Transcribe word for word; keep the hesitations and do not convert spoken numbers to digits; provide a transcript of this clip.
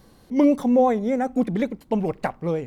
มึงขโมยอย่างนี้นะกูจะไปเรียกตำรวจจับเลย